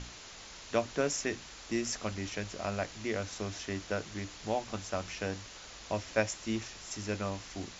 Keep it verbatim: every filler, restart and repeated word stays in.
Doctors said these conditions are likely associated with more consumption of festive seasonal food.